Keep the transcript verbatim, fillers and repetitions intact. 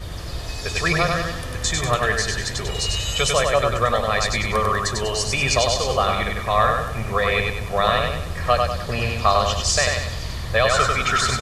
The three hundred, the two hundred series tools. Just like other Dremel high-speed rotary tools, these also allow you to carve, engrave, grind, cut, clean, polish, and sand. They also feature some